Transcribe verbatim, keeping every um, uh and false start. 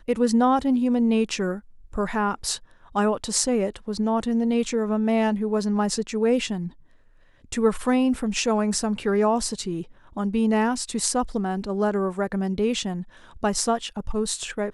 It was not in human nature, perhaps, I ought to say it, was not in the nature of a man who was in my situation, to refrain from showing some curiosity on being asked to supplement a letter of recommendation by such a postscript